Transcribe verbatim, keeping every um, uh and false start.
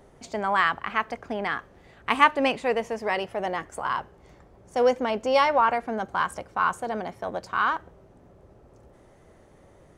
in the lab, I have to clean up. I have to make sure this is ready for the next lab. So with my D I water from the plastic faucet, I'm going to fill the top.